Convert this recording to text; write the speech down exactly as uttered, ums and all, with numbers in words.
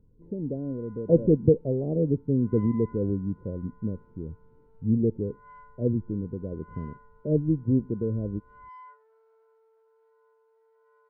came down a little bit. Okay, but, but a lot of the things that we look at what you call next year, you look at everything that they got with Tenet. Every group that they have